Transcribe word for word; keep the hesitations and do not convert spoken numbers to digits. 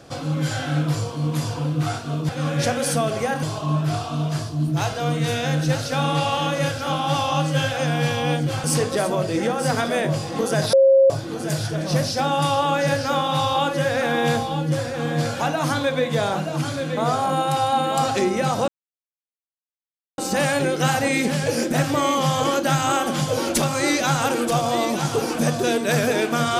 شب سالگرد فدای چشای نازه سه جواده یاد همه گذشته چشای نازه حالا همه بگم یا حسین غریب مادر توی ارباب به دل من